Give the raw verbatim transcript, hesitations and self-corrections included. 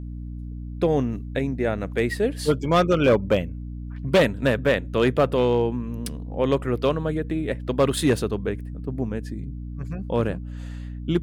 των Indiana Pacers. Προτιμά τον λέω Ben. Ben, ναι, Ben. Το είπα το ολόκληρο το όνομα γιατί ε, τον παρουσίασα τον παίκτη. Να το πούμε έτσι. Mm-hmm. Ωραία.